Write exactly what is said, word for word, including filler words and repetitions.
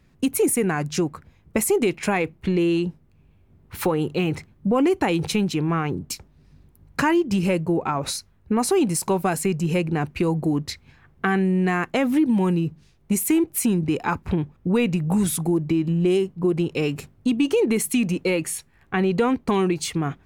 e think say na joke, person dey try play for im end, but later im change im mind. Carry the egg go house. Na so he discover say the egg na pure gold, and na every morning the same thing dey happen wey the goose go dey lay golden egg. He begin dey steal the eggs and he don turn rich man.